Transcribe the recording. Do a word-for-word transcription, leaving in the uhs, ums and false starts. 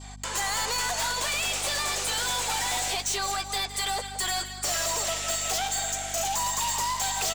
Hit you with that do do do do.